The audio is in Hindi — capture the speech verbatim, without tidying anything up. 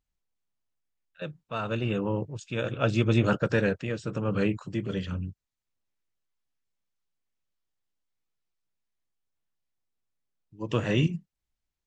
अरे पागल ही है वो, उसकी अजीब अजीब हरकतें रहती है, उससे तो मैं भाई खुद ही परेशान हूँ। वो तो है ही।